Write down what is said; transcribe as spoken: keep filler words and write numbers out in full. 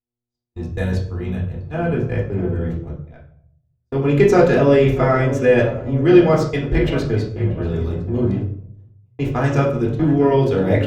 is Dennis Farina, and not exactly a very fun guy. So when he gets out to L A, he finds that he really wants to get in pictures because he really likes movies. He finds out that the two worlds are actually